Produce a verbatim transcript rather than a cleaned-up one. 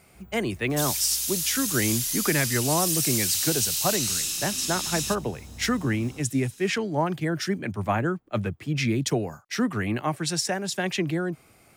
anything else. With TruGreen, you can have your lawn looking as good as a putting green. That's not hyperbole. TruGreen is the official lawn care treatment provider of the P G A Tour. TruGreen offers a satisfaction guarantee.